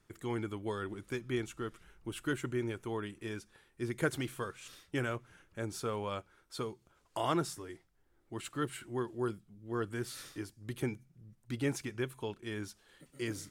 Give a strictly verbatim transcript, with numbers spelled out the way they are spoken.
with going to the Word, with it being script, with Scripture being the authority, is is it cuts me first, you know. And so, uh, so honestly, where Scripture, where where where this is begin begins to get difficult is is